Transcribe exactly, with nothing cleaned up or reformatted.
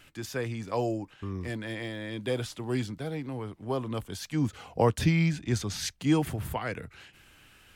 to say he's old, mm. and, and and that is the reason. That ain't no well enough excuse. Ortiz is a skillful fighter.